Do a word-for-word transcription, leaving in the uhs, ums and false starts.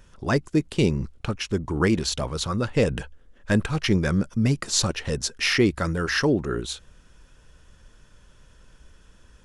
like the king, touch the greatest of us on the head, and touching them make such heads shake on their shoulders.